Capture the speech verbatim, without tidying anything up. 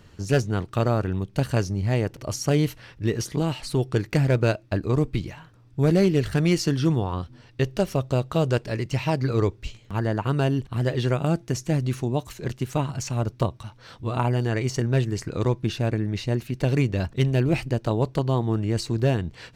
ززنا القرار المتخذ نهاية الصيف لإصلاح سوق الكهرباء الأوروبية. وليل الخميس الجمعة اتفق قادة الاتحاد الأوروبي على العمل على إجراءات تستهدف وقف ارتفاع أسعار الطاقة. وأعلن رئيس المجلس الأوروبي شارل ميشيل في تغريدة إن الوحدة والتضامن يسودان